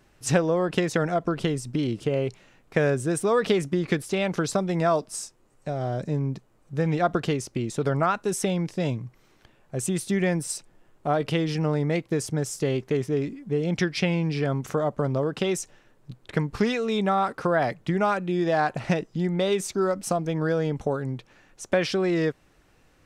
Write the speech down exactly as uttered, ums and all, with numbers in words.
It's a lowercase or an uppercase b, okay? Because this lowercase b could stand for something else uh, in, than the uppercase b. So they're not the same thing. I see students uh, occasionally make this mistake. They, they, they interchange them for upper and lowercase. Completely not correct. Do not do that. You may screw up something really important, especially if